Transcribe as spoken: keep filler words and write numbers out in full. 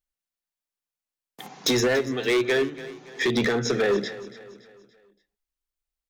Dieselben Regeln für die ganze Welt.